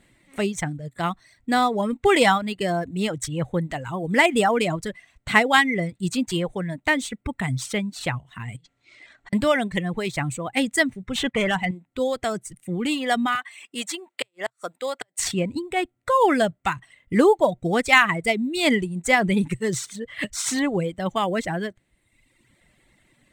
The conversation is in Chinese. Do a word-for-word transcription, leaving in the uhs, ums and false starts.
非常的高。那我们不聊那个没有结婚的，然后我们来聊聊这台湾人已经结婚了，但是不敢生小孩。很多人可能会想说，哎，政府不是给了很多的福利了吗？已经给了很多的钱，应该够了吧？如果国家还在面临这样的一个思思维的话，我想是